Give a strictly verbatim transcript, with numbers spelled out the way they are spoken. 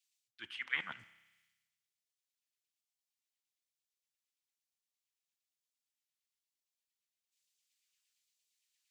Do tipo aí, mano?